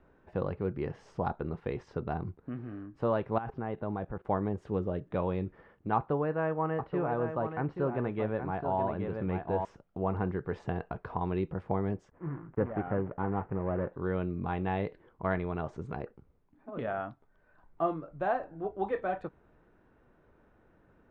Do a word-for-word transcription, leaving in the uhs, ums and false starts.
I feel like it would be a slap in the face to them. Mm-hmm. So, like, last night, though, my performance was, like, going not the way that I wanted to. I was I like, I'm still going to give it my all and just make this one hundred percent a comedy performance mm-hmm. just yeah. because I'm not going to let it ruin my night or anyone else's night. Hell yeah. Um, that, we'll, we'll get back to